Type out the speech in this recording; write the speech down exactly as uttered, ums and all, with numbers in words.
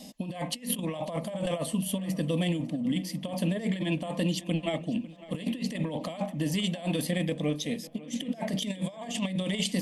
unde accesul la parcarea de la subsol este domeniu public, situație nereglementată nici până acum. Proiectul este blocat de zeci de ani de o serie de procese. Nu știu dacă cineva își mai dorește